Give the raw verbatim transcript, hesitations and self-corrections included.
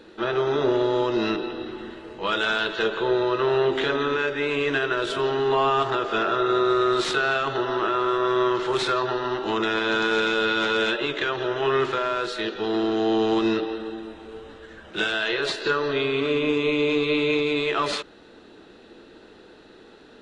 ولا تكونوا كالذين نسوا الله فأنساهم أنفسهم أولئك هم الفاسقون لا يستوي